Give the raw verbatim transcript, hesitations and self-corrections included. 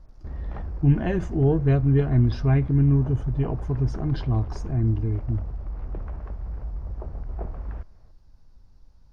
Um elf Uhr werden wir eine Schweigeminute für die Opfer des Anschlags einlegen.